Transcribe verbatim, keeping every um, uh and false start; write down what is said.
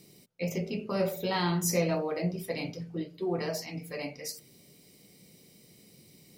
Este tipo de flan se elabora en diferentes culturas, en diferentes